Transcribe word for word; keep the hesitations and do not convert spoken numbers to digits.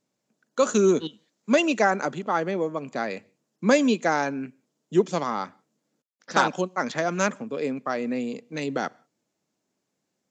ก็คือไม่มีการอภิปรายไม่ไว้วางใจไม่มีการยุบสภาต่างคนต่างใช้อำนาจของตัวเองไปในในแบบ